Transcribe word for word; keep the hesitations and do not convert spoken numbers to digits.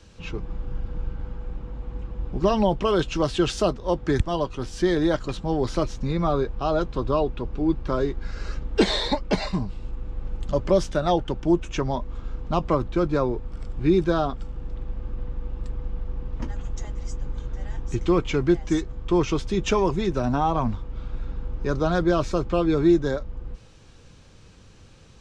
Uglavnom, provest ću vas još sad opet malo kroz cijeli, iako smo ovo sad snimali, ali eto do autoputa i oprostite, na autoputu ćemo napraviti odjavu videa i to će biti to što se tiče ovog videa, naravno, jer da ne bi ja sad pravio video